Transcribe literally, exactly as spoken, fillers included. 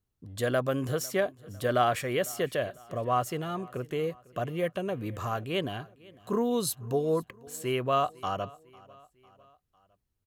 जलबन्धस्य जलाशयस्य च प्रवासिनां कृते पर्यटनविभागेन cruise boat सेवा आरब्धा।